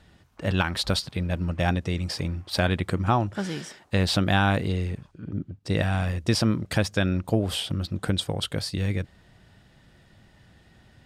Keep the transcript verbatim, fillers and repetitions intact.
er langt størstedelen af den moderne dating-scene, særligt i København. Øh, som er, øh, det er det, som Christian Gros, som er sådan en kønsforsker, siger, ikke? At